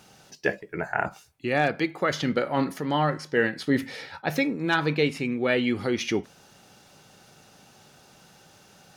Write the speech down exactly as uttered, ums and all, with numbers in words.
decade and a half? Yeah, big question. But on from our experience, we've, I think navigating where you host your